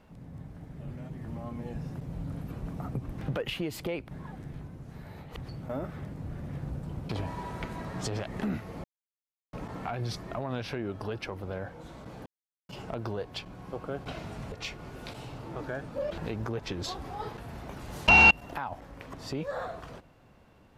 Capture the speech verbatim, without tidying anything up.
I don't know who your mom is. But she escaped. Huh? I just, I wanted to show you a glitch over there. A glitch. Okay. Glitch. Okay. It glitches. Ow. See?